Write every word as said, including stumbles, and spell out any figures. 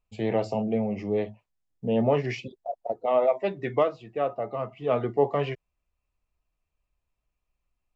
se rassembler, on jouait. Mais moi, je suis attaquant. En fait, de base, j'étais attaquant. Et puis, à l'époque, quand j'ai